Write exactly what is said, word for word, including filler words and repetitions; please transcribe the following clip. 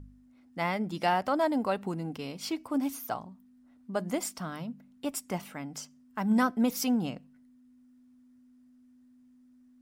난 네가 떠나는 걸 보는 게 싫곤 했어. But this time, it's different. I'm not missing you.